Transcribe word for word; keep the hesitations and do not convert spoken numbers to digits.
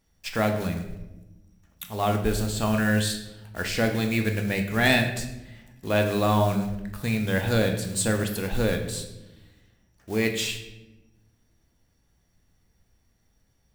struggling. A lot of business owners are struggling even to make rent, let alone clean their hoods and service their hoods, which